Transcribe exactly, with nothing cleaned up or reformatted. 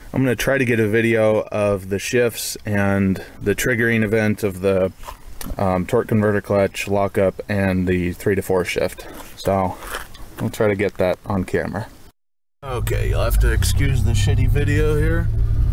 I'm going to try to get a video of the shifts and the triggering event of the um, torque converter clutch lockup and the three to four shift. So I'll try to get that on camera. Okay, you'll have to excuse the shitty video here.